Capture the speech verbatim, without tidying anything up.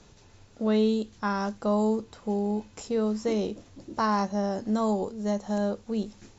We are going to kill them, but know that we